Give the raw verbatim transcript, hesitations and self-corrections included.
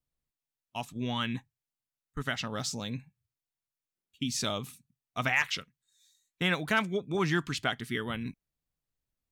off one professional wrestling piece of of action. Dana, kind of what, what was your perspective here when